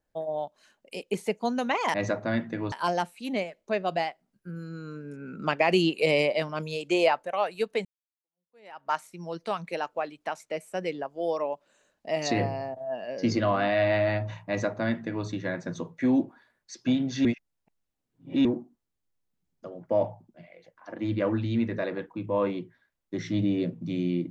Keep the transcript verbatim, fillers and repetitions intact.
O e e secondo me È esattamente cos alla fine poi vabbè, mhmm, magari è è una mia idea, però io pen comunque abbassi molto anche la qualità stessa del lavoro. Sì. Sì, sì, no, Ehm è è esattamente così, cioè nel senso più spingi più dopo un po', ehm, ceh arrivi a un limite tale per cui poi decidi di